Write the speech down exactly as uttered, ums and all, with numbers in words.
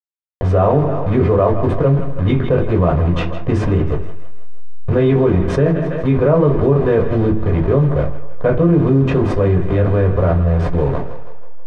Зал дежурал кустром Виктор Иванович Тесленин. На его лице играла гордая улыбка ребенка, который выучил свое первое бранное слово.